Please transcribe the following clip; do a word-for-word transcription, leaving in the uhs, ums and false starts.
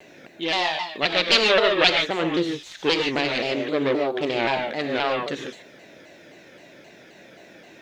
Yeah. Like I can hear like someone just squeezing my hand when we're walking out, and I'll just